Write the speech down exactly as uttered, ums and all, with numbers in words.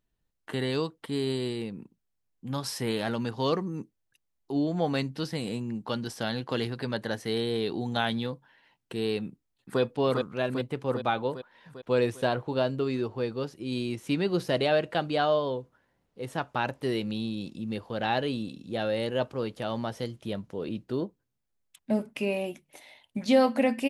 Creo que, no sé, a lo mejor mm, hubo momentos en, en cuando estaba en el colegio que me atrasé un año, que fue por realmente por vago, por estar jugando videojuegos y sí me gustaría haber cambiado esa parte de mí y mejorar y, y haber aprovechado más el tiempo. ¿Y tú? Ok, yo creo que